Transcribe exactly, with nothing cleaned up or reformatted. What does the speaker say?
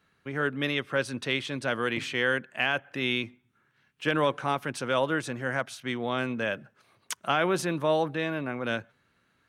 We heard many of presentations I've already shared at the General Conference of Elders, and here happens to be one that I was involved in, and I'm going to